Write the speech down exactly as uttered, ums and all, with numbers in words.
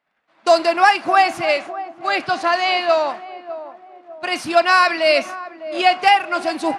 donde no hay jueces puestos a dedo, presionables y eternos en sus